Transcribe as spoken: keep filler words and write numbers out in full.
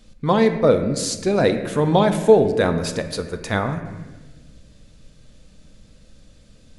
My bones still ache from my fall down the steps of the tower.